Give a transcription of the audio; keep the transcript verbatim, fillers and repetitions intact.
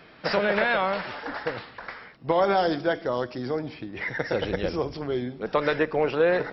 C'en est un, hein. Bon, elle arrive, d'accord, ok, ils ont une fille. C'est génial. Ils ont trouvé une. Le temps de la décongeler.